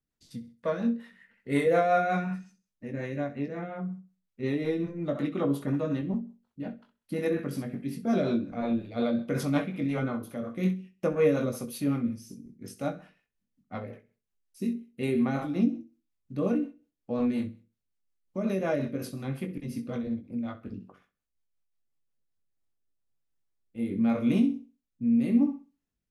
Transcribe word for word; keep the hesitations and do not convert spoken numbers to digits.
principal era, era, era, era, en la película Buscando a Nemo, ¿ya? ¿Quién era el personaje principal? Al, al, al, al personaje que le iban a buscar, ¿ok? Te voy a dar las opciones. Está, a ver, ¿sí? Eh, Marlin, Dory o Nemo. ¿Cuál era el personaje principal en, en la película? Eh, ¿Marlin, Nemo